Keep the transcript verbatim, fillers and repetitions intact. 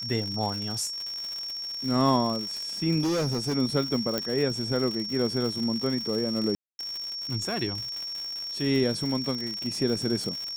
Demonios. No, sin dudas hacer un salto en paracaídas es algo que quiero hacer hace un montón y todavía no lo hice. ¿En serio? Sí, hace un montón que quisiera hacer eso.